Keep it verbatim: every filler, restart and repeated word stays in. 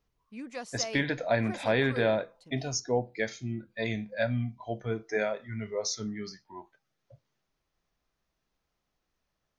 Es bildet einen Teil der Interscope-Geffen A and M-Gruppe der Universal Music Group.